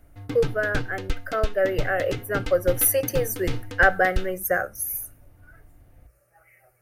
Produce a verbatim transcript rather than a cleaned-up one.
Vancouver and Calgary are examples of cities with urban reserves.